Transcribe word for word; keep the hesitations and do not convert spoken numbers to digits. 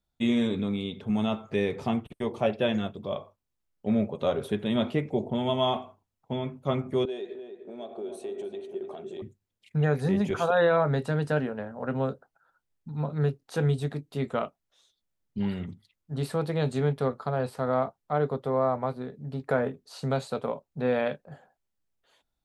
いうのに伴って環境を変えたいなとか思うことある？それと今結構このまま、この環境でうまく成長できてる感じ？いや、全然課題はめちゃめちゃあるよね。俺も、ま、めっちゃ未熟っていうか、うん、理想的な自分とはかなり差があることはまず理解しましたと。で、